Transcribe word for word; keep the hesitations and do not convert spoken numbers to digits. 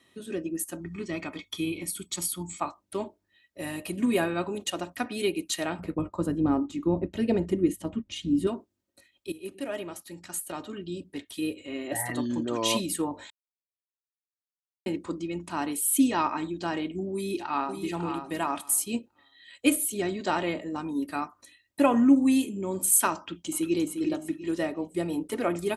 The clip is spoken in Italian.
chiusura di questa biblioteca perché è successo un fatto, eh, che lui aveva cominciato a capire che c'era anche qualcosa di magico e praticamente lui è stato ucciso e, e però è rimasto incastrato lì perché eh, è stato appunto Bello. ucciso. E può diventare sia aiutare lui a, diciamo, liberarsi e sia aiutare l'amica. Però lui non sa tutti i segreti della biblioteca, ovviamente, però gli